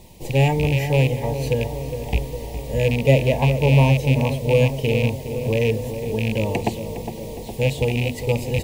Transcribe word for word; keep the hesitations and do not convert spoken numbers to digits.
Today I'm going to show you how to um, get your Apple Mighty Mouse working with Windows. So first of all, you need to go to this